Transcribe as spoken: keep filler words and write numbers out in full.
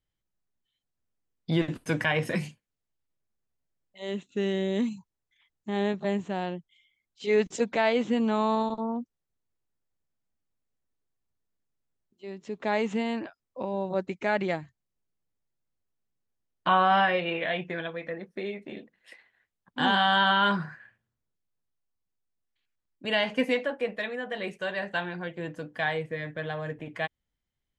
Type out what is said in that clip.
Jujutsu Kaisen. Este, déjame pensar. Jujutsu Kaisen, no. Jujutsu Kaisen o Boticaria. Ay, ahí sí me la muy difícil. Ah, mira, es que siento que en términos de la historia está mejor Jujutsu Kaisen, pero la